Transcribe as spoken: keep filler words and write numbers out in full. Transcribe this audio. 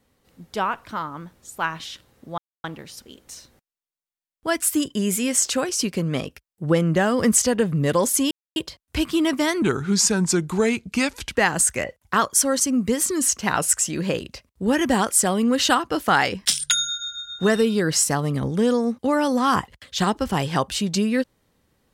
dot com slash wondersuite. What's the easiest choice you can make? Window instead of middle seat? Picking a vendor who sends a great gift basket? Outsourcing business tasks you hate? What about selling with Shopify? Whether you're selling a little or a lot, Shopify helps you do your